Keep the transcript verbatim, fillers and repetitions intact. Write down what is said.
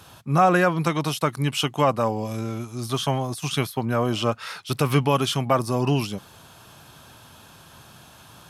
No ale ja bym tego też tak nie przekładał. Zresztą słusznie wspomniałeś, że, że te wybory się bardzo różnią.